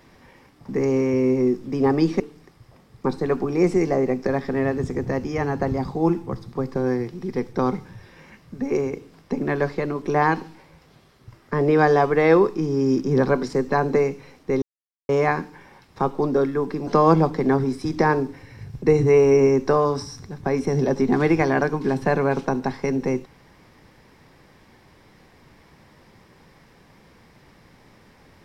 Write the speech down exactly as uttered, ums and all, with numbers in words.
de Dinamige, Marcelo Pugliese, de la directora general de Secretaría, Natalia Hull, por supuesto del director de Tecnología Nuclear, Aníbal Labreu, y, y del representante de la E A, Facundo Luqui, todos los que nos visitan desde todos los países de Latinoamérica. La verdad que un placer ver tanta gente.